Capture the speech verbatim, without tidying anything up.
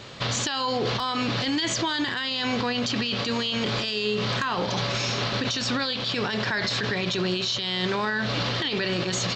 So um, in this one, I am going to be doing a owl, which is really cute on cards for graduation, or anybody, I guess, if